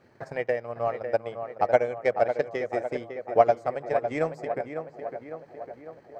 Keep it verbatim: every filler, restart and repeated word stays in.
vaccinate అయిన వాళ్ళందరినీ అక్కడికే పరీక్షలు చేసేసి వాళ్ళకి సంబంధించిన జీనోమ్ సీక్వెన్స్